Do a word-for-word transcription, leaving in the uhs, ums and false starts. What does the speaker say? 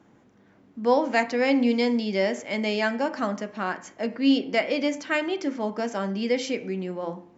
both veteran union leaders and their younger counterparts agreed that it is timely to focus on leadership renewal